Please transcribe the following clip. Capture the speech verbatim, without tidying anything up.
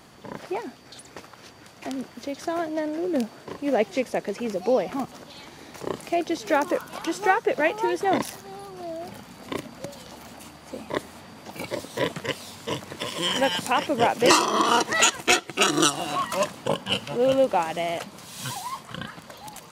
Yeah. And Jigsaw and then Lulu. You like Jigsaw because he's a boy, huh? Okay, just drop it. Just drop it right to his nose. See. Look, Papa brought big one. Lulu got it.